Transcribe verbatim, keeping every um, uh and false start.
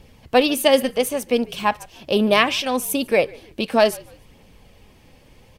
But he says that this has been kept a national secret because